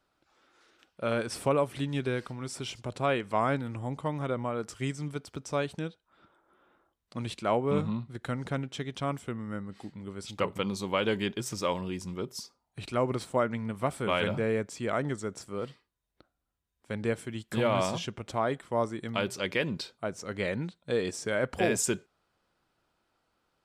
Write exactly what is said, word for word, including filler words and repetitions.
Äh, ist voll auf Linie der kommunistischen Partei. Wahlen in Hongkong hat er mal als Riesenwitz bezeichnet. Und ich glaube, mhm. wir können keine Jackie Chan-Filme mehr mit gutem Gewissen Ich glaube, wenn es so weitergeht, ist es auch ein Riesenwitz. Ich glaube, das ist vor allen Dingen eine Waffe, Leider. wenn der jetzt hier eingesetzt wird. Wenn der für die kommunistische ja, Partei quasi im... Als Agent. Als Agent. Er ist ja erprobt. Er ist